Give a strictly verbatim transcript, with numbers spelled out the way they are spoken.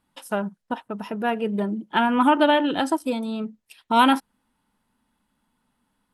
تحفة تحفة، بحبها جدا. انا النهارده بقى للاسف يعني، هو انا